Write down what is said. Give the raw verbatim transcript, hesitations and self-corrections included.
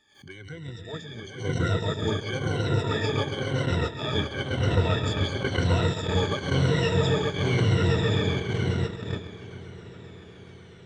The opinions voiced in this program are for general information only, not intended to provide specific advice or recommendations.